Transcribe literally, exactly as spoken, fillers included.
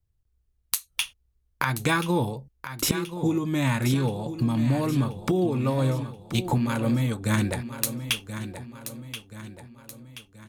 Agago tye kulu me aryo ma mol mabor loyo i kumalo me Uganda.